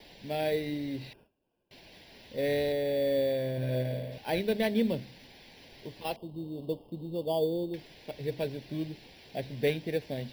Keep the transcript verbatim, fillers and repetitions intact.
Mas é, ainda me anima o fato de, de eu conseguir jogar ele, refazer tudo. Acho bem interessante.